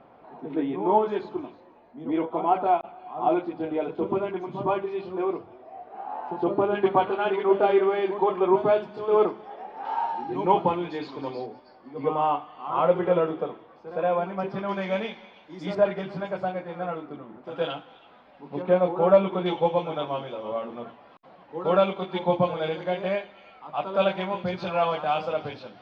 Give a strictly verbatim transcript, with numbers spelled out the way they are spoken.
ఇట్లా ఎన్నో చేసుకున్నాం. మీరు ఒక్క మాట ఆలోచించండి. ఇలా చొప్పదండి మున్సిపాలిటీ చేసింది ఎవరు? చొప్పదండి పట్టణానికి నూట ఇరవై ఐదు కోట్ల రూపాయలు ఇచ్చింది ఎవరు? ఎన్నో పనులు చేసుకున్నాము. ఇక మా ఆడబిడ్డలు అడుగుతారు, సరే అవన్నీ మంచిగానే ఉన్నాయి కానీ ఈసారి గెలిచినాక సంగతి ఏందని అడుగుతున్నాం. అంతేనా? ముఖ్యంగా కోడళ్ళు కొద్దిగా కోపంగా ఉన్నారు మా మీద. వాడున్నారు కోడళ్ళు కొద్దిగా కోపంగా ఉన్నారు. ఎందుకంటే అత్తలకేమో పెన్షన్ రావట్టే, ఆసరా పెన్షన్.